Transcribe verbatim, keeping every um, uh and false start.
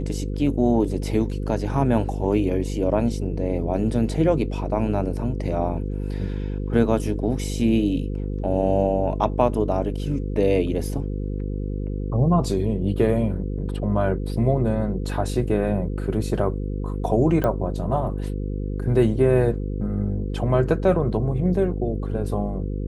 이제 씻기고 이제 재우기까지 하면 거의 열 시, 열한 시인데 완전 체력이 바닥나는 상태야. 그래가지고 혹시 어 아빠도 나를 키울 때 이랬어? 당연하지. 이게 정말 부모는 자식의 그릇이라, 그 거울이라고 하잖아. 근데 이게, 음, 정말 때때로는 너무 힘들고, 그래서